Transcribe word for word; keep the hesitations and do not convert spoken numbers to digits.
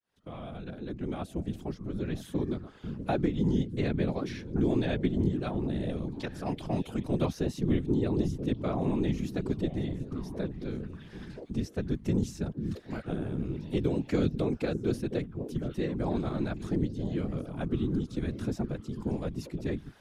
L'agglomération Villefranche-Beausoleil-Saône à Bélligny et à Belleroche. Nous on est à Bélligny, là on est au quatre cent trente rue Condorcet. Si vous voulez venir, n'hésitez pas, on est juste à côté des, des, stades, de, des stades de tennis. Euh, et donc dans le cadre de cette activité, eh bien, on a un après-midi à Bélligny qui va être très sympathique. On va discuter avec